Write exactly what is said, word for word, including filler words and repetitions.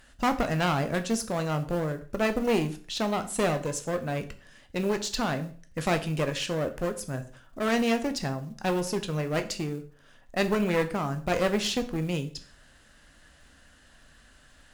Papa and I are just going on board, but I believe shall not sail this fortnight, in which time, if I can get ashore at Portsmouth or any other town, I will certainly write to you, and when we are gone, by every ship we meet,